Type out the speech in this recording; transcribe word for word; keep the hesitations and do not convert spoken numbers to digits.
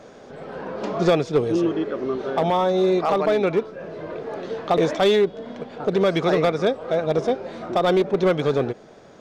পূজা অনুষ্ঠিত হৈ আছে আমাৰ এই কালপানী নদীত কালি স্থায়ী প্ৰতিমা বিসৰ্জন ঘাট আছে ঘাট আছে তাত আমি প্ৰতিমা বিসৰ্জন দিম